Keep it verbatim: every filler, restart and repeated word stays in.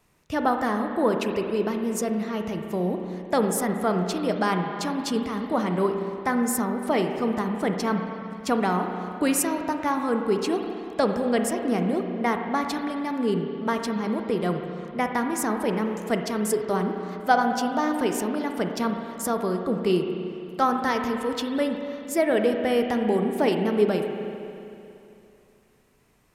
Theo báo cáo của Chủ tịch Ủy ban Nhân dân hai thành phố, tổng sản phẩm trên địa bàn trong chín tháng của Hà Nội tăng sáu phẩy không tám phần trăm. Trong đó, quý sau tăng cao hơn quý trước, tổng thu ngân sách nhà nước đạt ba trăm lẻ năm nghìn ba trăm hai mươi mốt tỷ đồng, đạt tám mươi sáu phẩy năm phần trăm dự toán và bằng chín mươi ba phẩy sáu mươi lăm phần trăm so với cùng kỳ. Còn tại thành phố Hồ Chí Minh, giê rờ đê pê tăng bốn phẩy năm mươi bảy